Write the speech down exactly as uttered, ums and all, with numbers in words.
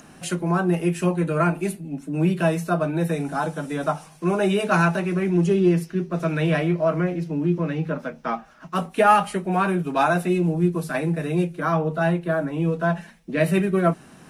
अक्षय कुमार ने एक शो के दौरान इस मूवी का हिस्सा बनने से इनकार कर दिया था। उन्होंने ये कहा था कि भाई मुझे ये स्क्रिप्ट पसंद नहीं आई और मैं इस मूवी को नहीं कर सकता। अब क्या अक्षय कुमार दोबारा से ये मूवी को साइन करेंगे, क्या होता है क्या नहीं होता है, जैसे भी कोई